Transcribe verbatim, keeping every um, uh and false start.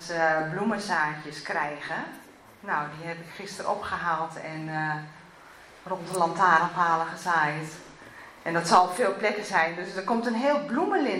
Uh, bloemenzaadjes krijgen. Nou, die heb ik gisteren opgehaald en uh, rond de lantaarnpalen gezaaid. En dat zal op veel plekken zijn. Dus er komt een heel bloemenlint